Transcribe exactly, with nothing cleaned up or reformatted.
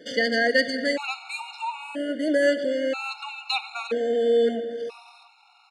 شهادة بما كنتم تعملون